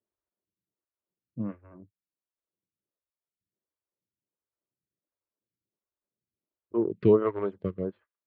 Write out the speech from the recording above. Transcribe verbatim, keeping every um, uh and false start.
Uhum. Tu tu ouve algumas de pagode?